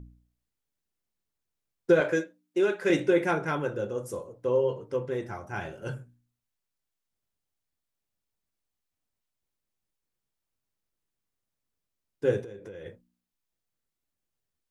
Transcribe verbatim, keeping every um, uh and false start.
对啊，可因为可以对抗他们的都走都都被淘汰了。对对对，